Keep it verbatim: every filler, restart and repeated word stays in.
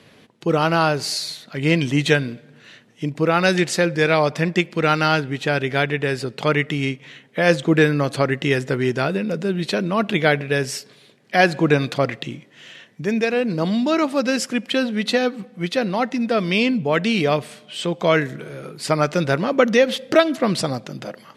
Puranas, again legion. In Puranas itself there are authentic Puranas which are regarded as authority, as good an authority as the Vedas, and others which are not regarded as as good an authority. Then there are a number of other scriptures which have which are not in the main body of so-called uh, Sanatana Dharma, but they have sprung from Sanatana Dharma.